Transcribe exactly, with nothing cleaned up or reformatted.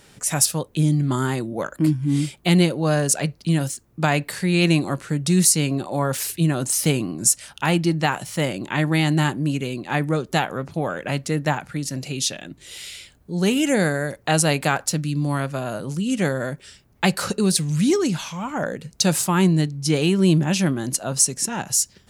successful in my work. Mm-hmm. And it was, I, you know, by creating or producing or, you know, things, I did that thing. I ran that meeting. I wrote that report. I did that presentation. Later, as I got to be more of a leader, I could, it was really hard to find the daily measurements of success.